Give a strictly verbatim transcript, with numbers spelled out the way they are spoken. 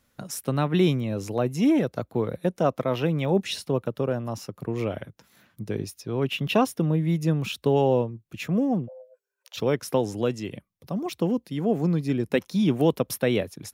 становление злодея такое — это отражение общества, которое нас окружает. То есть очень часто мы видим, что почему человек стал злодеем? Потому что вот его вынудили такие вот обстоятельства.